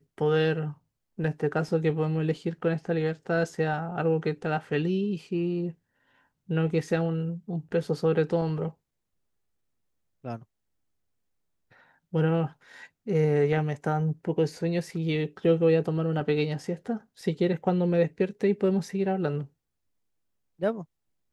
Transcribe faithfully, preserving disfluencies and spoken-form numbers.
poder, en este caso que podemos elegir con esta libertad, sea algo que te haga feliz y no que sea un, un peso sobre tu hombro. Claro. Bueno, eh, ya me está dando un poco de sueño, así que creo que voy a tomar una pequeña siesta. Si quieres, cuando me despierte y podemos seguir hablando. Ya, pues.